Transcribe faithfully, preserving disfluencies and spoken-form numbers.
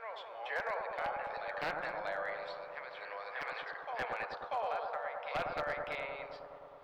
Generally continental, continental areas, hemisphere, northern hemisphere. And when it's cold, less are regains.